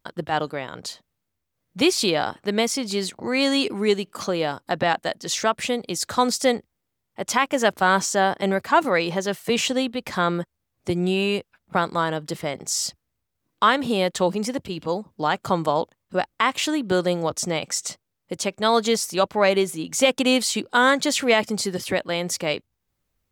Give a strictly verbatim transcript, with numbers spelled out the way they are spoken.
the battleground. This year, the message is really, really clear about that disruption is constant, attackers are faster, and recovery has officially become the new frontline of defence. I'm here talking to the people, like Commvault, who are actually building what's next. The technologists, the operators, the executives who aren't just reacting to the threat landscape.